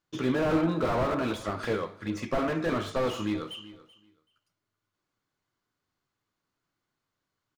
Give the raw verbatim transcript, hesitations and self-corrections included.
su primer álbum grabado en el extranjero, principalmente en los Estados Unidos.